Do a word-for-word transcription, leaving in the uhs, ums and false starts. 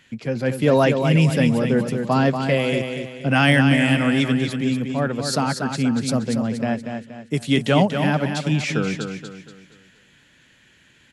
Because I feel like anything, whether it's a five K, an Ironman, or even just being a part of a soccer team or something like that, if you don't have a T-shirt